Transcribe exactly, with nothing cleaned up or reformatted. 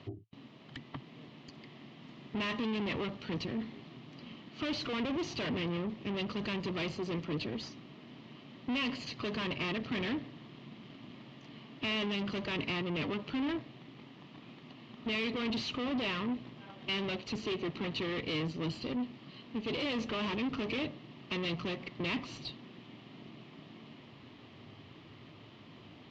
Mapping a network printer. First, go under the Start menu and then click on Devices and Printers. Next, click on Add a Printer, and then click on Add a Network Printer. Now you're going to scroll down and look to see if your printer is listed. If it is, go ahead and click it, and then click Next.